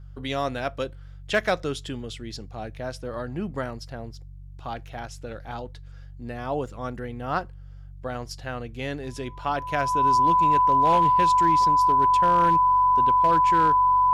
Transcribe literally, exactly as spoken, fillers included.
beyond that, but check out those two most recent podcasts. There are new Brownstown podcasts that are out now with Andre Knott. Brownstown, again, is a podcast that is looking at the long history since the return, the departure